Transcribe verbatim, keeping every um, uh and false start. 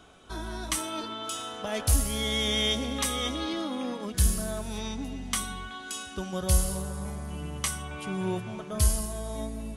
bài yêu năm tung rong chuột đong